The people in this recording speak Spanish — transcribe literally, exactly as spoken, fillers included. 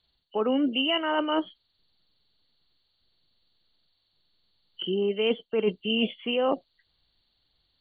¿Por un día nada más? ¡Qué desperdicio!